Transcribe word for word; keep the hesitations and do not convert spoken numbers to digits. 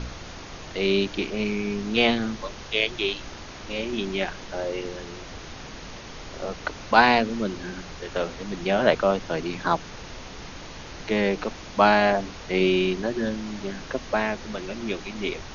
Thì ki nghe vẫn nghe cái gì? Nghe cái gì nha? Thời ờ, cấp ba của mình hả? Từ từ để mình nhớ lại coi thời đi học. Ok, cấp ba thì nói nên nha, cấp ba của mình có nhiều kỷ niệm.